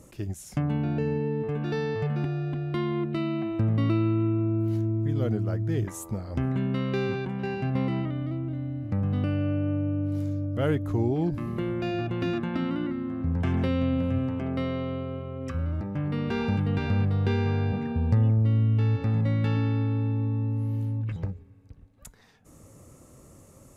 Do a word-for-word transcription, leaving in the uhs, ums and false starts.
Kings. We learn it like this now. Very cool.